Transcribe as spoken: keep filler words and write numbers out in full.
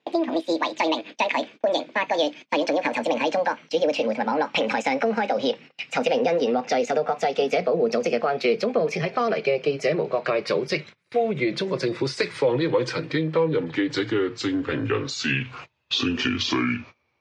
經同烈士為罪名，將佢判刑八個月。法院仲要求仇志明喺中國主要嘅傳媒同埋網絡平台上公開道歉。仇志明因言獲罪，受到國際記者保護組織嘅關注。總部設喺巴黎嘅記者無國界組織呼籲中國政府釋放呢位曾經擔任記者嘅正評人士。星期四